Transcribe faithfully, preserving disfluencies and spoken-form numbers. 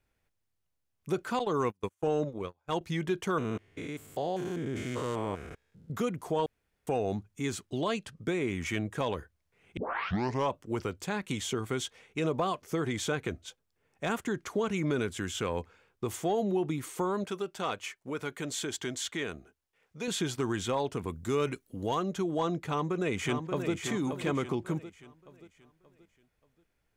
The color of the foam will help you determine if good quality foam is light beige in color. Root up with a tacky surface in about thirty seconds. After twenty minutes or so, the foam will be firm to the touch with a consistent skin. This is the result of a good one-to-one combination, combination of the two of chemical components.